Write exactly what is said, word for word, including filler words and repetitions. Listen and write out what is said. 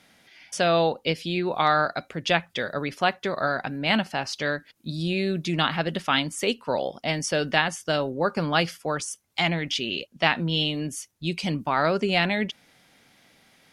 So if you are a projector, a reflector, or a manifestor, you do not have a defined sacral. And so that's the work and life force energy. That means you can borrow the energy.